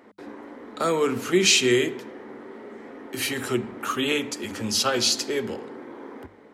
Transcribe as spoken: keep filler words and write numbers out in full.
I would appreciate if you could create a concise table.